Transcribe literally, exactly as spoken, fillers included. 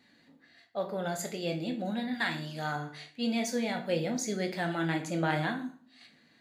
ဩဂုတ်လဆယ့်တစ်ရက်နေ့မိုးလင်းနှစ်နာရီကပြည်내ဆိုရအဖွဲ့ရုံးစည်းဝေးခမ်းမ၌ကျင်းပရာ